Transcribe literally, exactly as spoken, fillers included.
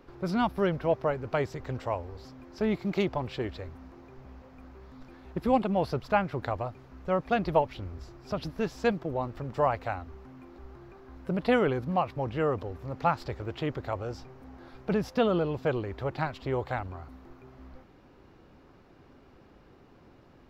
There's enough room to operate the basic controls, so you can keep on shooting. If you want a more substantial cover, there are plenty of options, such as this simple one from Drycan. The material is much more durable than the plastic of the cheaper covers, but it's still a little fiddly to attach to your camera.